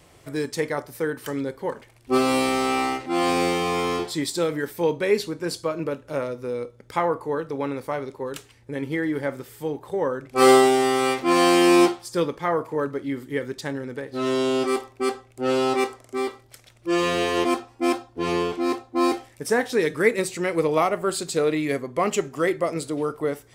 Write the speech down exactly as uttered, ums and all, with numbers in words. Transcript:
the take out the third from the chord. So you still have your full bass with this button, but uh, the power chord, the one and the five of the chord, and then here you have the full chord, still the power chord, but you've, you have the tenor and the bass. It's actually a great instrument with a lot of versatility. You have a bunch of great buttons to work with.